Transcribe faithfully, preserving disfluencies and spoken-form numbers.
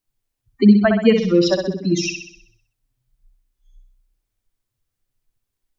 Ты не поддерживаешь, а тупишь.